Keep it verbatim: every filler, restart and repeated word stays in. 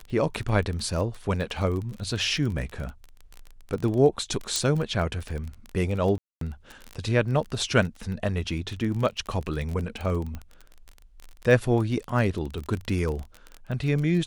He occupied himself, when at home, as a shoemaker, but the walks took so much out of him, being an old man, that he had not the strength and energy to do much cobbling when at home. Therefore he idled a good deal, and he amused